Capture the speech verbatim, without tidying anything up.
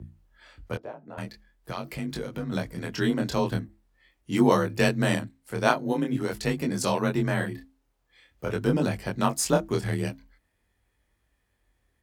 But that night God came to Abimelech in a dream and told him, "You are a dead man, for that woman you have taken is already married." But Abimelech had not slept with her yet.